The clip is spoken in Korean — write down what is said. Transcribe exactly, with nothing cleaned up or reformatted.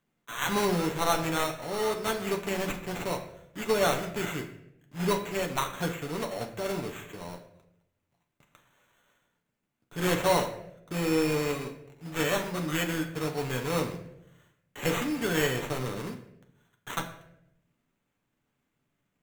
아무 사람이나 어, 난 이렇게 해석했어. 이거야, 이 뜻이. 이렇게 막 할 수는 없다는 것이죠. 그래서 그 이제 한번 예를 들어보면은 개신교회에서는 각